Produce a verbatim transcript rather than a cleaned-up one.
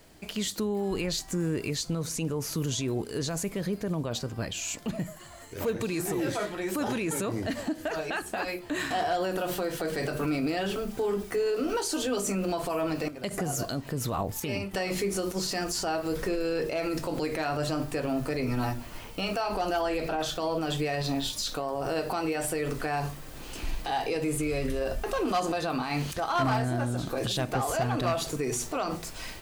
É que isto, este, este novo single surgiu. Já sei que a Rita não gosta de beijos. Foi por isso. Foi por isso. Foi por isso. Foi isso foi. A, a letra foi, foi feita por mim mesmo, porque, mas surgiu assim de uma forma muito engraçada. Casu- casual, sim. Quem tem filhos adolescentes sabe que é muito complicado a gente ter um carinho, não é? Então, quando ela ia para a escola, nas viagens de escola, quando ia sair do carro, eu dizia-lhe, então não dás um beijo à mãe. Ah, vai, essas coisas já e tal. Eu não gosto disso. Pronto.